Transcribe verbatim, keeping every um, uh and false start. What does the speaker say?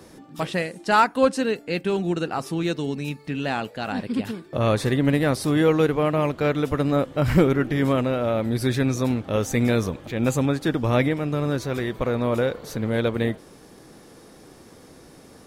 പക്ഷെ ചാക്കോച്ചന് ഏറ്റവും കൂടുതൽ അസൂയ തോന്നിയിട്ടുള്ള ആൾക്കാർ ആരൊക്കെയാണ്? ശരിക്കും എനിക്ക് അസൂയുള്ള ഒരുപാട് ആൾക്കാരിൽ പെടുന്ന ഒരു ടീമാണ് മ്യൂസീഷ്യൻസും സിംഗേഴ്സും. പക്ഷെ എന്നെ സംബന്ധിച്ചൊരു ഭാഗ്യം എന്താണെന്ന് വെച്ചാൽ ഈ പറയുന്ന പോലെ സിനിമയിൽ അഭിനയിക്കും